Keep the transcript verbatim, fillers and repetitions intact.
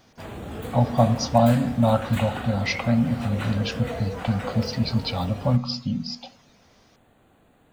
Auf Rang zwei lag jedoch der streng evangelisch geprägte christlich-soziale Volksdienst.